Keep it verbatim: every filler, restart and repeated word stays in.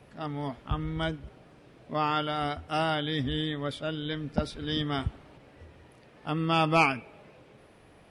كمحمد وعلى آله وسلم تسليما. أما بعد،